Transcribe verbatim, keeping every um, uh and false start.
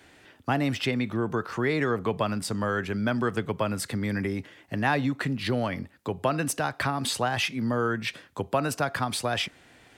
My name's Jamie Gruber, creator of GoBundance Emerge and member of the GoBundance community. And now you can join GoBundance.com slash emerge, GoBundance.com slash